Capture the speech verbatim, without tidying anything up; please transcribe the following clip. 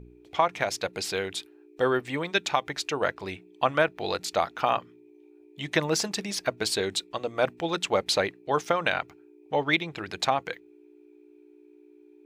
podcast episodes by reviewing the topics directly on medbullets dot com. You can listen to these episodes on the MedBullets website or phone app while reading through the topic.